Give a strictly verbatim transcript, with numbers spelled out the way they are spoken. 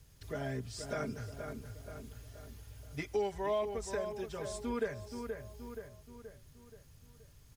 Scribe standard. The overall percentage of students